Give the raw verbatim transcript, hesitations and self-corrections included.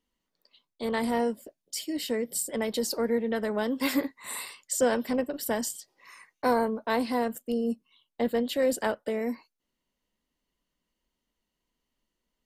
And I have two shirts, and I just ordered another one, so I'm kind of obsessed. Um, I have the Adventurers Out There